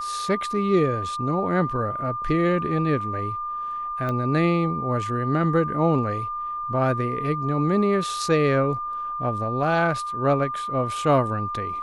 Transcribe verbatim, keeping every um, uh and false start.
sixty years no emperor appeared in Italy, and the name was remembered only by the ignominious sale of the last relics of sovereignty.